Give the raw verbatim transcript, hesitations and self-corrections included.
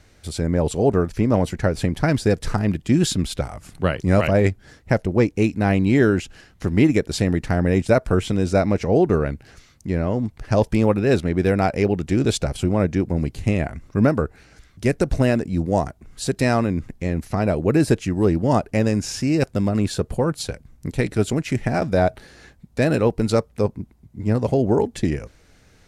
let's say the male's older, the female wants to retire at the same time, so they have time to do some stuff. Right. You know, right. if I have to wait eight, nine years for me to get the same retirement age, that person is that much older, and, you know, health being what it is, maybe they're not able to do the stuff, so we want to do it when we can. Remember, get the plan that you want. Sit down and, and find out what it is that you really want, and then see if the money supports it. Okay, because once you have that, then it opens up the, you know, the whole world to you.